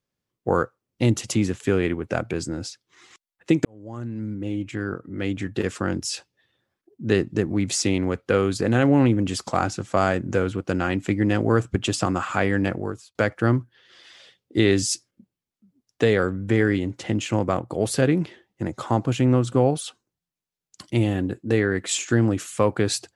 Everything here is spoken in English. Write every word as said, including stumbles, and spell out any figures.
or entities affiliated with that business. I think the one major, major difference that that we've seen with those, and I won't even just classify those with the nine-figure net worth, but just on the higher net worth spectrum, is they are very intentional about goal setting and accomplishing those goals. And they are extremely focused